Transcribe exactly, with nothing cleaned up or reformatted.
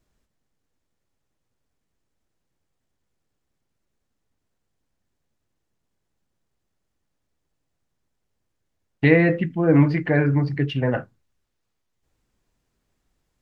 ¿Qué tipo de música es música chilena?